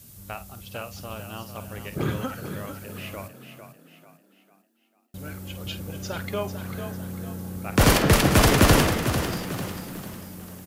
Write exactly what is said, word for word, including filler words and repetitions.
I'm just outside now, so I'll probably get killed or I'll get shot. Attack up! Back up!